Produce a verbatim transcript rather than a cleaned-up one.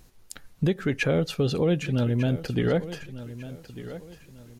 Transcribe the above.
Dick Richards was originally meant to direct.